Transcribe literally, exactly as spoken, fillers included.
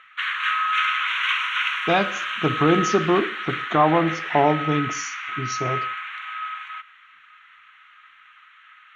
"That's the principle that governs all things," he said.